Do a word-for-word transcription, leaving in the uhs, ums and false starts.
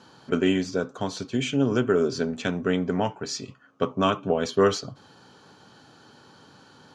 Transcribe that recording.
believes that constitutional liberalism can bring democracy, but not vice versa.